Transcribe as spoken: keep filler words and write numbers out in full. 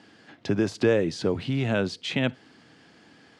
to this day. So he has championed